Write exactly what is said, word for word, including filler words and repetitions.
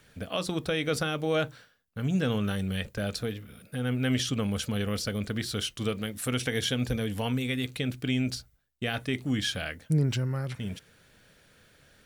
De azóta igazából már minden online megy, tehát hogy nem, nem is tudom most Magyarországon, te biztos tudod, meg fölösleges sem tenni, hogy van még egyébként print játék újság? Nincsen már. Nincs.